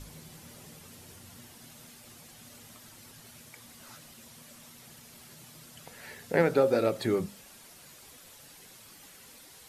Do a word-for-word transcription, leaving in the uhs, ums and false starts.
I'm going to dub that up to a